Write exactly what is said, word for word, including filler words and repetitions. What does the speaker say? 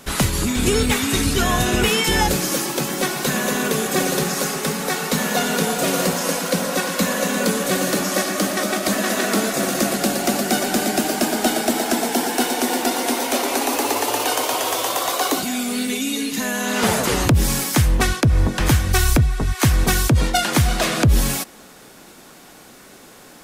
You got to show me love.